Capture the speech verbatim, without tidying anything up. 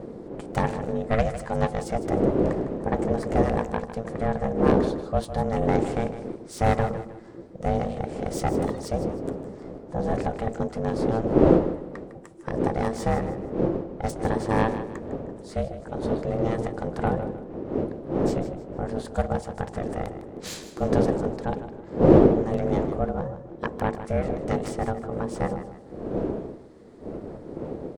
Guitarra, niveles con F siete para que nos quede la parte inferior del mouse justo en el eje cero del eje Z, ¿sí? Entonces lo que a continuación faltaría hacer es trazar, ¿sí? Con sus líneas de control, ¿sí? Por sus curvas a partir de puntos de control, una línea curva a partir del cero coma cero.